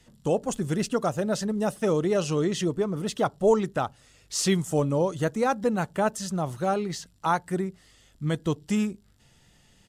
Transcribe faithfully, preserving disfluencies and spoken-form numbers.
Το όπως τη βρίσκει ο καθένας είναι μια θεωρία ζωής η οποία με βρίσκει απόλυτα σύμφωνο, γιατί άντε να κάτσεις να βγάλεις άκρη με το τι